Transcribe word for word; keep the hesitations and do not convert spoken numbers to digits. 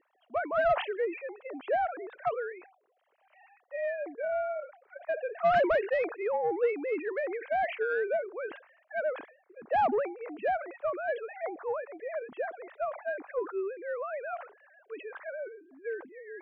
my, my observation in Japanese cutlery. And uh, at the time, I think the only major manufacturer that was kind of dabbling in Japanese style knives was Kenko. I think they had a Japanese style Santoku in their lineup, which is kind of their, your